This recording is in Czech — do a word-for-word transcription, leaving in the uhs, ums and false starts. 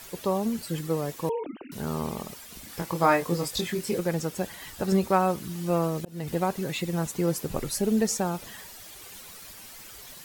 o tom, což bylo jako uh, taková jako zastřešující organizace. Ta vznikla v dnech devátého až jedenáctého listopadu sedmdesát.